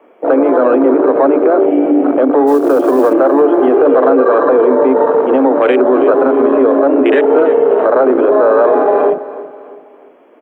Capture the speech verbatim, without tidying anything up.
Tècnics de la línia microfònica, hem pogut solucionar-los i estem parlant des de l'Estadi Olímpic i anem a oferir-vos la transmissió en directe per Ràdio Vilassar de Dalt